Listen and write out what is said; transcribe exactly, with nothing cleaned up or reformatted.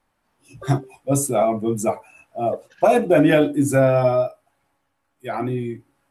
بس عم بمزح. طيب دانيال، اذا يعني